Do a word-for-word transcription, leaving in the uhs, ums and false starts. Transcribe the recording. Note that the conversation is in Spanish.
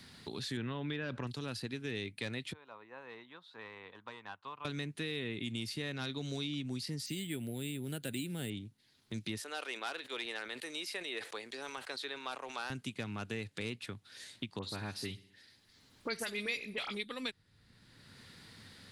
Si uno mira de pronto las series de, que han hecho de la vida de ellos, eh, el vallenato realmente inicia en algo muy, muy sencillo, muy una tarima y empiezan a rimar, que originalmente inician y después empiezan más canciones más románticas, más de despecho y cosas así. Pues a mí, me, yo, a mí por lo menos